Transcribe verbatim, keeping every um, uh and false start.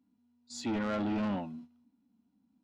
Sierra Leone,